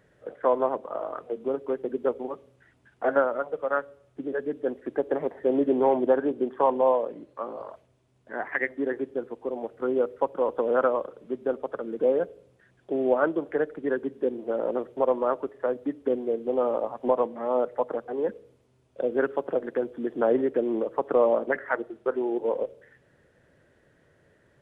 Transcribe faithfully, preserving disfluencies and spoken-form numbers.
ان شاء الله هبقى مجهودات كويسه جدا في مصر. انا عندي قناعه كبيره جدا في كابتن احمد حسين ميدو ان هو مدرب ان شاء الله يبقى حاجه كبيره جدا في الكره المصريه في فتره صغيره جدا الفتره اللي جايه، وعنده امكانيات كبيره جدا. انا بتمرن معاه كنت سعيد جدا ان انا هتمرن معاه فتره ثانيه غير الفتره اللي كانت في الاسماعيلي، كان فتره ناجحه بالنسبه له